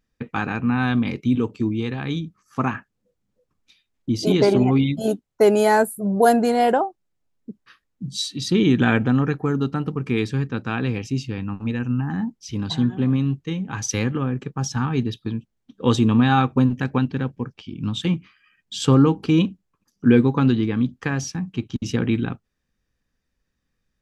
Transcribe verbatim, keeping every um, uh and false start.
preparar nada, me metí lo que hubiera ahí, fra. Y ¿Y, sí, estuvo tenía, bien. y tenías buen dinero? Sí, sí, la verdad no recuerdo tanto porque de eso se trataba el ejercicio, de no mirar nada, sino Ah, simplemente hacerlo, a ver qué pasaba y después, o si no me daba cuenta cuánto era porque, no sé, solo que luego cuando llegué a mi casa, que quise abrir la